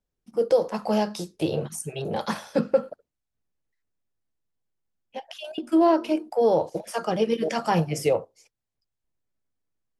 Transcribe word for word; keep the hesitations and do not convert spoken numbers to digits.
聞くと、たこ焼きって言います、みんな。焼肉は結構大阪レベル高いんですよ。